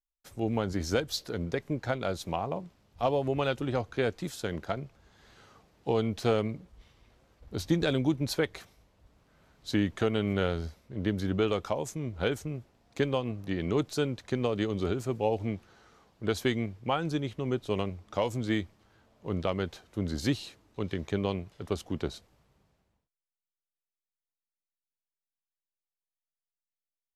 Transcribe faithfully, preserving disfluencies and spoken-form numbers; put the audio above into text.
wo man sich selbst entdecken kann als Maler, aber wo man natürlich auch kreativ sein kann. Und ähm, es dient einem guten Zweck. Sie können, äh, indem Sie die Bilder kaufen, helfen Kindern, die in Not sind, Kinder, die unsere Hilfe brauchen. Und deswegen malen Sie nicht nur mit, sondern kaufen Sie und damit tun Sie sich und den Kindern etwas Gutes.